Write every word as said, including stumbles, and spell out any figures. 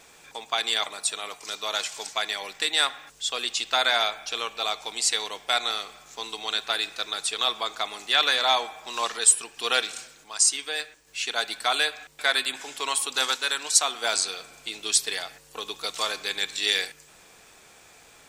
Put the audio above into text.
Compania națională Hunedoara și compania Oltenia, solicitarea celor de la Comisia Europeană, Fondul Monetar Internațional, Banca Mondială, erau unor restructurări masive și radicale, care din punctul nostru de vedere nu salvează industria producătoare de energie